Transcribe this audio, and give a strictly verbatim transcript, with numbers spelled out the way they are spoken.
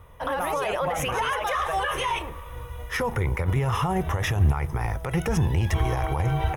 I'm really, honestly, no, just walking! Shopping can be a high-pressure nightmare, but it doesn't need to be that way.